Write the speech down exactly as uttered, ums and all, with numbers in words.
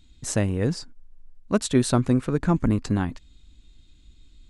Say is, let's do something for the company tonight.